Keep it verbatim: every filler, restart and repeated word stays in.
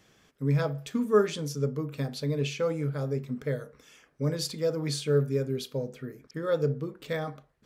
We have two versions of the boot camp, so I'm going to show you how they compare. One is Together We Serve, the other is Fold three. Here are the boot camp